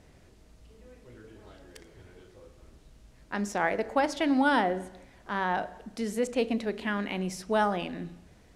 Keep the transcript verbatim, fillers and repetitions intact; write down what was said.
When you're dehydrated, and it is other times. I'm sorry. The question was, uh, does this take into account any swelling?